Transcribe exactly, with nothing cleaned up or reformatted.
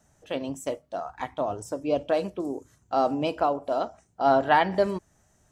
training set uh, at all. So we are trying to uh, make out a, a random